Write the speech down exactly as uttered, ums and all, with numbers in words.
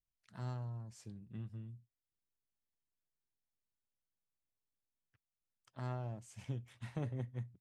Ah, sim. Uhum. Ah, sim.